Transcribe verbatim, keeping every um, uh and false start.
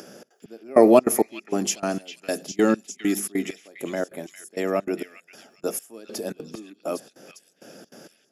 There are wonderful people in China that yearn to breathe free just like Americans. They are under the, the foot and the boot of